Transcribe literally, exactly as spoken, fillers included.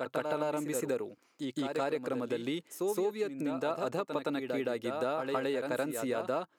ಕಟ್ಟಲಾರಂಭಿಸಿದರು. ಈ ಕಾರ್ಯಕ್ರಮದಲ್ಲಿ ಸೋವಿಯತ್ನಿಂದ ಅಧಃಪತನಕ್ಕೀಡಾಗಿದ್ದ ಹಳೆಯ ಕರೆನ್ಸಿಯಾದ